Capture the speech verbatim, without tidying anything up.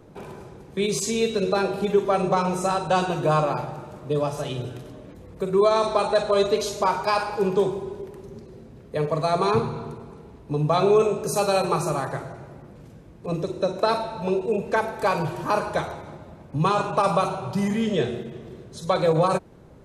visi tentang kehidupan bangsa dan negara dewasa ini. Kedua partai politik sepakat untuk yang pertama, membangun kesadaran masyarakat untuk tetap mengungkapkan harkat martabat dirinya sebagai warga